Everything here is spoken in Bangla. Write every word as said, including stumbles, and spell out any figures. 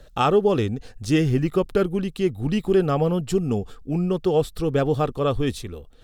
আরও বলেন যে, হেলিকপ্টারগুলিকে গুলি করে নামানোর জন্য উন্নত অস্ত্র ব্যবহার করা হয়েছিল।